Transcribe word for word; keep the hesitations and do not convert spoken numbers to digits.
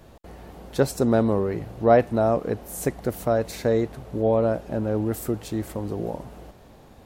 Just a memory. Right now it signified shade, water and a refugee from the war.